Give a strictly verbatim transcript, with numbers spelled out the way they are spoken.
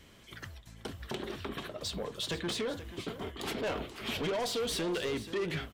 Uh, some more of the stickers here. Now, we also send a big